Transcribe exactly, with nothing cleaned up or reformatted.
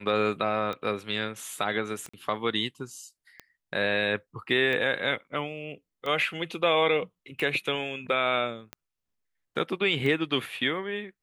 da- da- das minhas sagas assim favoritas. É, porque é, é, é um, eu acho muito da hora em questão da tanto do enredo do filme